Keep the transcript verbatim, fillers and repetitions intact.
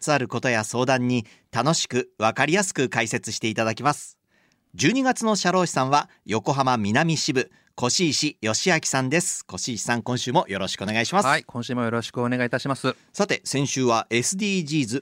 つあることや相談に楽しく分かりやすく解説していただきます。じゅうにがつの社労士さんは横浜南支部越石義明さんです。越石さん、今週もよろしくお願いします。はい、今週もよろしくお願いいたします。さて、先週は エスディージーズ